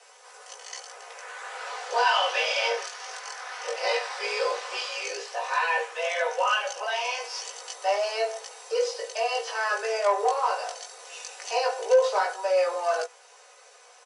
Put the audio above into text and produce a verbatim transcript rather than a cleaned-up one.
Well, man, in that field we used to hide marijuana plants. Man, it's the anti-marijuana. Hemp looks like marijuana.